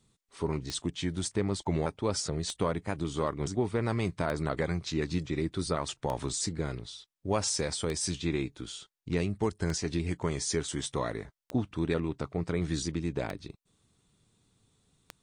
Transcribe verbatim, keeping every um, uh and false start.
Foram discutidos temas como a atuação histórica dos órgãos governamentais na garantia de direitos aos povos ciganos, o acesso a esses direitos, e a importância de reconhecer sua história, cultura e a luta contra a invisibilidade.